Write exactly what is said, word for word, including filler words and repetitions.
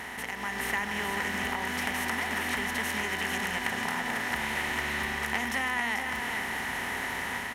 and First Samuel in the Old Testament, which is just near the beginning of the Bible. And uh,